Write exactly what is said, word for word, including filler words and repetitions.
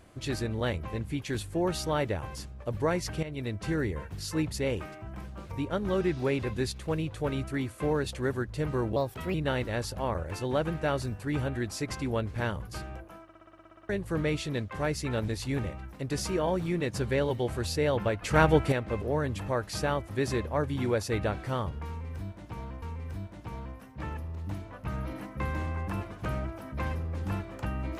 inches in length and features four slideouts, a Bryce Canyon interior, sleeps eight. The unloaded weight of this twenty twenty-three Forest River Timber Wolf thirty-nine S R is eleven thousand three hundred sixty-one pounds. For information and pricing on this unit, and to see all units available for sale by Travel Camp of Orange Park South, visit R V U S A dot com.